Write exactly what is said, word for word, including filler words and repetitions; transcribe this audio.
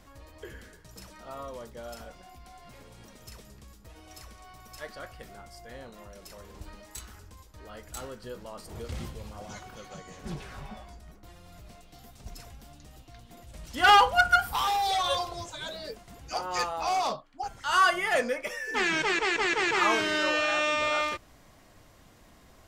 Oh my god. Actually, I cannot stand Mario Party, man. Like, I legit lost some good people in my life because of that game. Yo, what the f- Oh, I almost had it! Uh, oh, what? Oh, yeah, nigga. I don't even know what happened.